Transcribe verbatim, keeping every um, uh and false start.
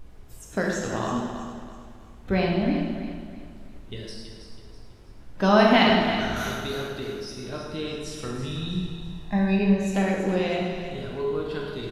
First of all, Brandon? Yes, yes, yes. Go ahead. The updates. The updates for me. Are we going to start with... Yeah, what, which updates?